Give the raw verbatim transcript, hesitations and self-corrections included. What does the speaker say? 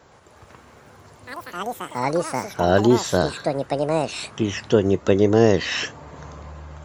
Алиса, Алиса, ты что, не понимаешь? Ты что, не понимаешь?